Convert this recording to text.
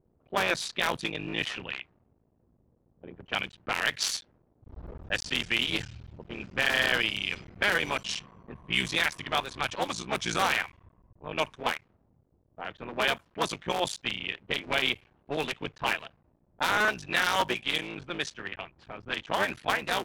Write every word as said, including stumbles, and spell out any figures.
Player scouting initially. Waiting for Januk's barracks. S C V looking very, very much enthusiastic about this match, almost as much as I am. Well, not quite. Barracks on the way up was, of course, the gateway for Liquid Tyler. And now begins the mystery hunt, as they try and find out